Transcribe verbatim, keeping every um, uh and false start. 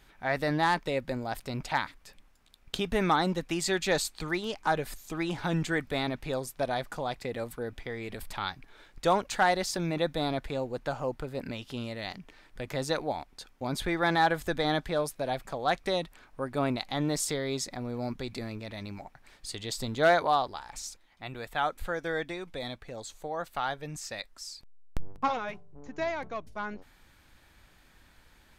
Other than that, they have been left intact. Keep in mind that these are just three out of three hundred ban appeals that I've collected over a period of time. Don't try to submit a ban appeal with the hope of it making it in, because it won't. Once we run out of the ban appeals that I've collected, we're going to end this series and we won't be doing it anymore. So just enjoy it while it lasts. And without further ado, ban appeals four, five, and six. Hi, today I got banned.